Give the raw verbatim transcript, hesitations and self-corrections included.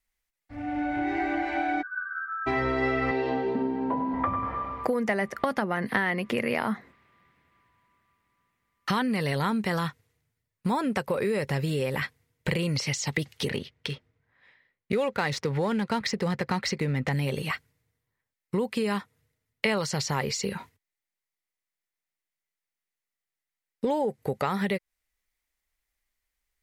Kuuntelet Otavan äänikirjaa. Hannele Lampela, Montako yötä vielä, prinsessa Pikkiriikki. Julkaistu vuonna kaksituhattakaksikymmentäneljä. Lukija Elsa Saisio. Luukku kahde.